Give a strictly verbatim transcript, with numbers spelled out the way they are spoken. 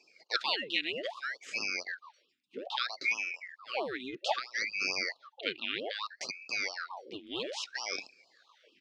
I'm getting the phone. You're talking. Who are you talking? Did I not? The one spy?